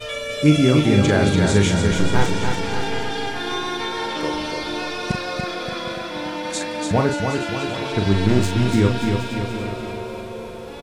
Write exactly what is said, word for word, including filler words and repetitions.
Ethiopian jazz musician. One is one is one is could we use Ethiopia?